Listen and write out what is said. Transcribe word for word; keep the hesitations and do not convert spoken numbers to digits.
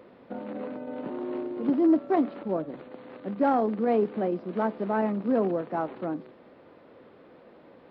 It was in the French Quarter, a dull, gray place with lots of iron grill work out front.